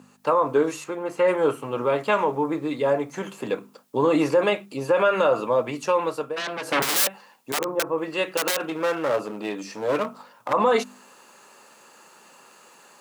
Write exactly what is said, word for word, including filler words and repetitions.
Tamam, dövüş filmi sevmiyorsundur belki ama bu bir yani kült film. Bunu izlemek izlemen lazım abi. Hiç olmasa beğenmesen de yorum yapabilecek kadar bilmen lazım diye düşünüyorum. Ama işte